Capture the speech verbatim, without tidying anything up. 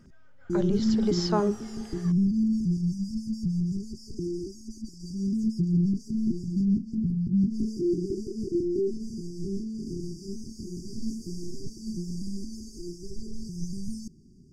Алиса лиса.